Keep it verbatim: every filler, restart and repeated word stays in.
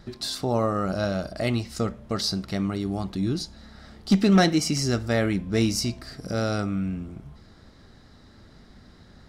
It's for uh, any third-person camera you want to use. Keep in mind this is a very basic um,